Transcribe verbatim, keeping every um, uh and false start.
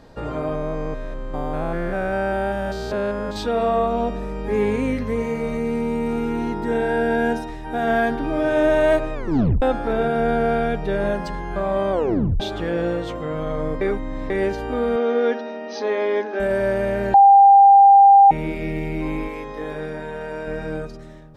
shall he lead us, and where the verdant pastures grow with food celestial.